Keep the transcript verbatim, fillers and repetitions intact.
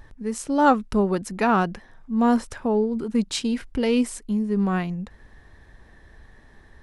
This love towards God must hold the chief place in the mind.